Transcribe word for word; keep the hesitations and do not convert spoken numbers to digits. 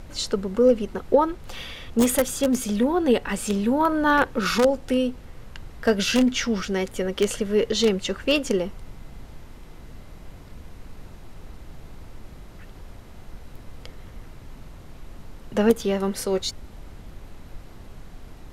чтобы было видно. Он не совсем зеленый, а зелено-желтый, как жемчужный оттенок, если вы жемчуг видели. Давайте я вам сводч